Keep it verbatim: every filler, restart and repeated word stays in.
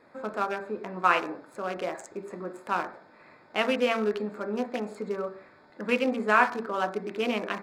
photography and writing, so I guess it's a good start. Every day I'm looking for new things to do. Reading this article at the beginning, I